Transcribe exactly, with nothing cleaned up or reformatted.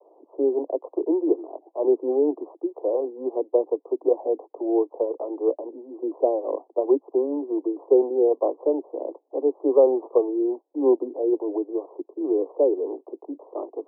She is an extra Indian man, and if you mean to speak her, you had better put your head towards her under an easy sail, by which means you'll be so near by sunset that if she runs from you, you will be able with your superior sailing to keep sight of